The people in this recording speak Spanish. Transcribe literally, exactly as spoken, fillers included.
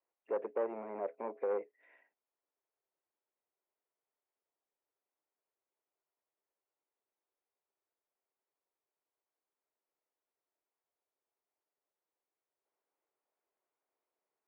ya te puedes imaginar cómo quedé.